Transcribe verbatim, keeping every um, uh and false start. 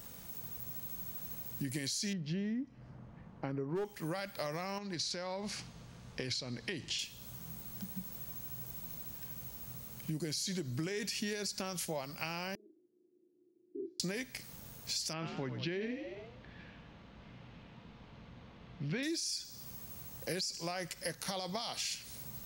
You can see G, and the rope right around itself is an H. You can see the blade here stands for an I. Snake stands for J. This is like a calabash.